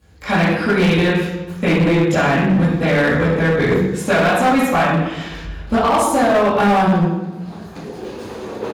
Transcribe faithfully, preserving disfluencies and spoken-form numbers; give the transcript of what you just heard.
kind of creative thing they've done with their with their booth. So that's always fun. But also, um,